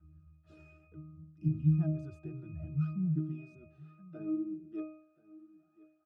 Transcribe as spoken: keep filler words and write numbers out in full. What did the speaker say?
Inwiefern ist es denn ein Hemmschuh gewesen? Ähm, wir